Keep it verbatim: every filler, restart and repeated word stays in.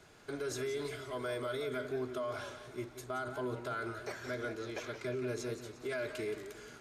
Rendezvény, amely már évek óta itt Várpalotán megrendezésre kerül, ez egy jelkép